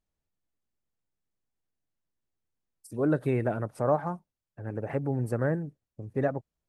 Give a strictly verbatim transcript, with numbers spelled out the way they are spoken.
بس بقول لك ايه، لا انا بصراحه انا اللي بحبه من زمان كان في لعبه